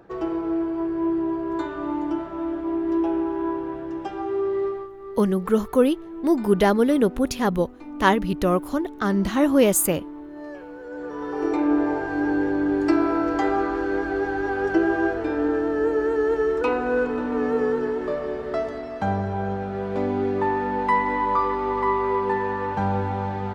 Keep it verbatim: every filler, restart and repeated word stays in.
অনুগ্ৰহ কৰি মোক গুদামলৈ নপঠিয়াব। তাৰ ভিতৰখন আন্ধাৰ হৈ আছে।